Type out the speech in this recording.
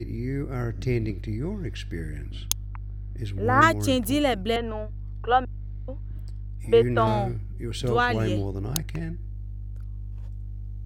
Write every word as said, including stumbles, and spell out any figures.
you are attending to your experience is way more important. You know yourself way more than I can.